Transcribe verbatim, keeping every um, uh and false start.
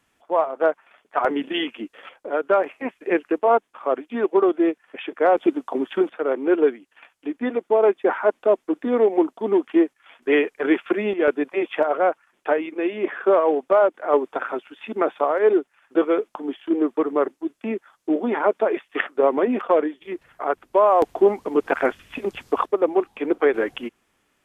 خو هغه تعمیلیږي. دا هیڅ ارتباط خارجي غړو د شکایاتو د کمیسیون سره نه لري. لدې لپاره چې حتی په ډیرو ملکونو کې د ریفری یا د دې چې هغه تعیني ښه او بد او تخصصي مسائل د کمیسیون پر مربوط دي، هغوی حتی استخدامي خارجي اتباع کوم متخصصین چې په خپل ملک کې نه پیدا کیږي.